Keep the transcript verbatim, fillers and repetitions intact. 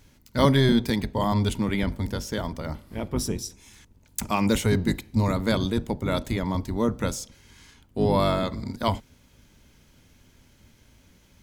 Ja, du tänker på anders norén punkt se antar jag. Ja, precis. Anders har ju byggt några väldigt populära teman till WordPress. Och ja...